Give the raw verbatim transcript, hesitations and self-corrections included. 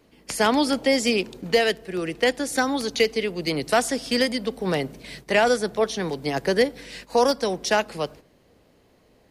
Само за тези девет приоритета, само за четири години. Това са хиляди документи. Трябва да започнем от някъде. Хората очакват